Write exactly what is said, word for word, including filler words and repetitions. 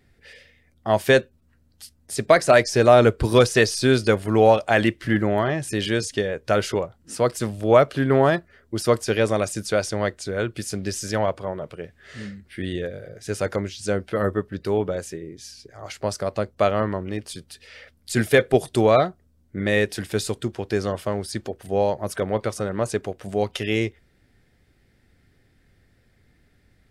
en fait, c'est pas que ça accélère le processus de vouloir aller plus loin, c'est juste que tu as le choix. Soit que tu vois plus loin, ou soit que tu restes dans la situation actuelle, puis c'est une décision à prendre après. Mm. Puis euh, c'est ça, comme je disais un peu, un peu plus tôt, ben c'est, c'est je pense qu'en tant que parent, à un moment donné, tu, tu, tu le fais pour toi, mais tu le fais surtout pour tes enfants aussi, pour pouvoir, en tout cas moi personnellement, c'est pour pouvoir créer